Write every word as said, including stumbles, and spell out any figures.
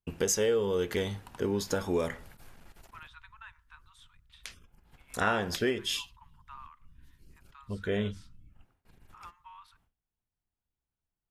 ¿P C o de qué te gusta jugar? Bueno, yo tengo una Nintendo Switch Ah, en y también tengo Switch. un computador. Ok. Entonces, ambos